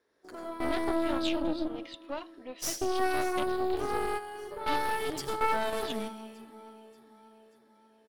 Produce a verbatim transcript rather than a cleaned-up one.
L'incompréhension de son exploit le fait disparaître.